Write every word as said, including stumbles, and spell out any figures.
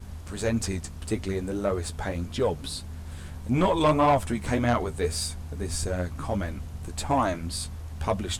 presented, particularly in the lowest paying jobs. Not long after he came out with this, this uh, comment, the Times published